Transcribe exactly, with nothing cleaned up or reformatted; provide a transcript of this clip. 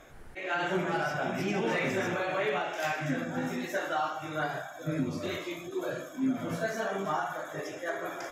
वही बात कर, जैसे सर दांत गिर रहा है, उसके चिंटू है, उसका सर हम बात करते हैं कि क्या